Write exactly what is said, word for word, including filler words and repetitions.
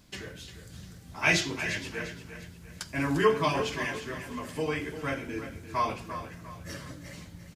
trips, a high school transcript, and a real college transcript from a fully accredited college program.